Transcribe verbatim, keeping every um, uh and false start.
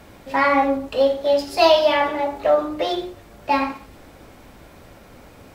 Antes que se llama trompeta.